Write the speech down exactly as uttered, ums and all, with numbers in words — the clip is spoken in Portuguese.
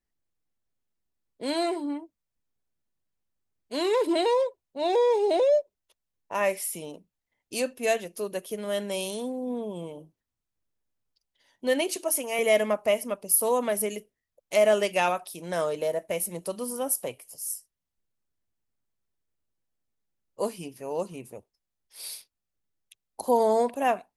Uhum, uhum, uhum. Ai, sim. E o pior de tudo é que não é nem. Não é nem tipo assim, ah, ele era uma péssima pessoa, mas ele era legal aqui. Não, ele era péssimo em todos os aspectos. Horrível, horrível. Compra.